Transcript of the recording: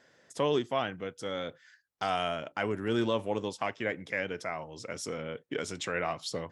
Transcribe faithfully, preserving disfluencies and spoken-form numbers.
It's totally fine, but uh, uh, I would really love one of those Hockey Night in Canada towels as a as a trade off. So